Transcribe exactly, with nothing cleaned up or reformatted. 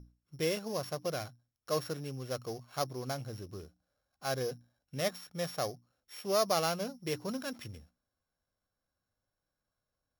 बे हौवासाफोरा गावसोरनि मुजाखौ हाब्रु नांहोजोबो आरो नेक्स्ट मेचआव सुआबालानो बेखौनो गानफिनो।